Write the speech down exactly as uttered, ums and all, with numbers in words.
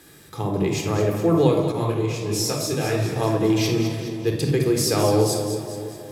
accommodation, right? Affordable accommodation is subsidized accommodation that typically sells